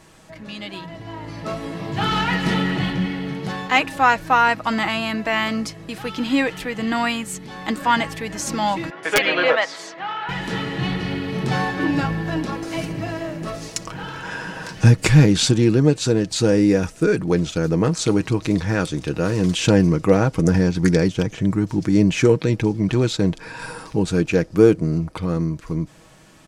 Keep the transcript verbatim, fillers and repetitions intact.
Community. eight fifty-five on the A M band, if we can hear it through the noise and find it through the smog. City Limits. Okay, City Limits, and it's a uh, third Wednesday of the month, so we're talking housing today, and Shane McGrath from the Housing Village Action Group will be in shortly talking to us, and also Jack Burton um, from